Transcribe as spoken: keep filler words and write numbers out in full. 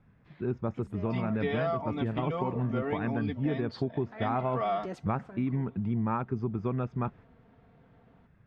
ist, was das Besondere an der Band ist, was die Herausforderungen sind, vor allem dann hier der Fokus darauf, was eben die Marke so besonders macht.